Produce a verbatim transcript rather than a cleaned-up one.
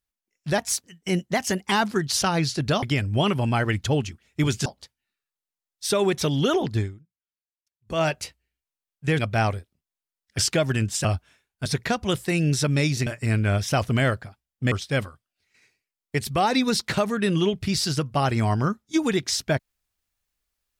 That's in, that's an average-sized adult. Again, one of them I already told you. It was adult. So it's a little dude, but there's about it. Discovered in uh, there's a couple of things amazing in uh, South America, first ever. Its body was covered in little pieces of body armor. You would expect